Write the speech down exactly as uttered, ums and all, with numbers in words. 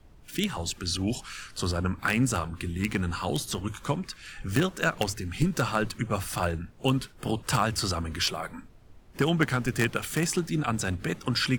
Viehhausbesuch zu seinem einsam gelegenen Haus zurückkommt, wird er aus dem Hinterhalt überfallen und brutal zusammengeschlagen. Der unbekannte Täter fesselt ihn an sein Bett und schlägt